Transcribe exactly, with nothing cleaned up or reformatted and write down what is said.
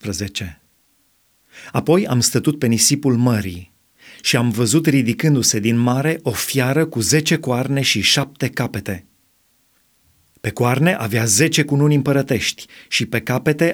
paisprezece. Apoi am stătut pe nisipul mării și am văzut ridicându-se din mare o fiară cu zece coarne și șapte capete. Pe coarne avea zece cununi împărătești și pe capete